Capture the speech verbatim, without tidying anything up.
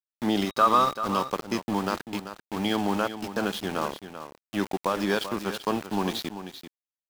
Militava en el Partit Monàrquic Unió Monàrquica Nacional i ocupà diversos escons municipals.